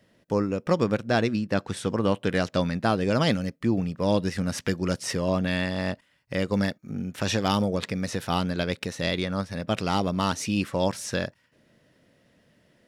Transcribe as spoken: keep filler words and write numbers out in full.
proprio per dare vita a questo prodotto in realtà aumentato, che oramai non è più un'ipotesi, una speculazione, eh, come mh, facevamo qualche mese fa nella vecchia serie, no? Se ne parlava, ma sì, forse.